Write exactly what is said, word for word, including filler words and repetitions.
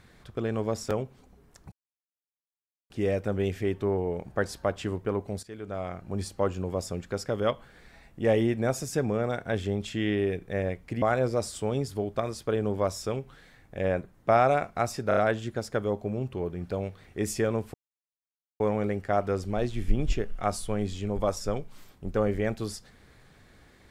pela inovação, que é também feito participativo pelo Conselho da Municipal de Inovação de Cascavel. E aí, nessa semana, a gente é, cria várias ações voltadas para a inovação é, para a cidade de Cascavel como um todo. Então, esse ano foram elencadas mais de vinte ações de inovação. Então, eventos